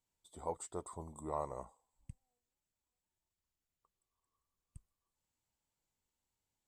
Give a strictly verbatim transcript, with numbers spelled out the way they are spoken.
ist die Hauptstadt von Guyana.